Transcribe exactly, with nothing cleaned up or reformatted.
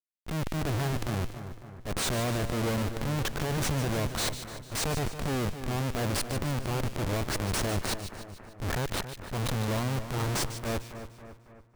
Deep behind me, I saw that there were huge curves in the rocks, a sort of pool formed by the stepping part of the rocks themselves, perhaps from some long dance step.